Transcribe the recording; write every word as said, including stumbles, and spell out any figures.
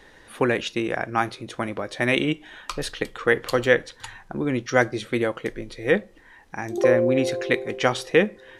Full H D at nineteen twenty by ten eighty. Let's click create project, and we're going to drag this video clip into here, and then we need to click adjust here.